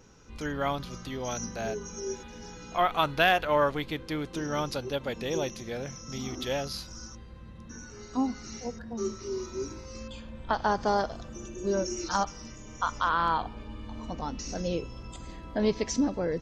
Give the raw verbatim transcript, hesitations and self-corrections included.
three rounds with you on that, or on that, or we could do three rounds on Dead by Daylight together. Me, you, Jazz. Oh, okay. I, I thought we were. Uh, uh, uh, hold on. Let me. Let me fix my words.